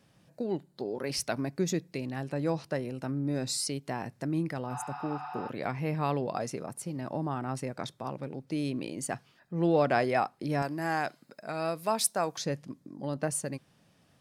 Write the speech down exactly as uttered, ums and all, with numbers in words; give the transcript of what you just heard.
kulttuurista. Me kysyttiin näiltä johtajilta myös sitä, että minkälaista kulttuuria he haluaisivat sinne omaan asiakaspalvelutiimiinsä luoda. Ja, ja nämä vastaukset, mulla on tässä niin